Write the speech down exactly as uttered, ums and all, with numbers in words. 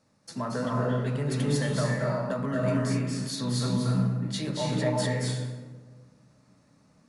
Mother begins to set out double dates. Susan, she objects.